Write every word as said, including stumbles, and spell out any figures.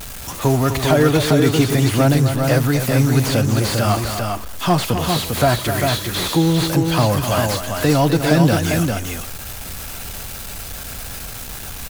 who worked tirelessly to keep things running, everything would suddenly stop. Hospitals, factories, schools, and power plants, they all depend on you.